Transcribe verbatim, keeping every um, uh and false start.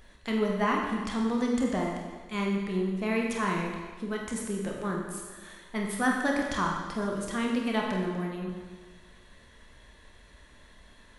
And with that he tumbled into bed, and, being very tired, he went to sleep at once, and slept like a top till it was time to get up in the morning.